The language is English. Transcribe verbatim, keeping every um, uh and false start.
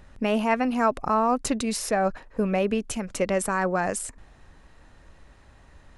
May heaven help all to do so who may be tempted as I was.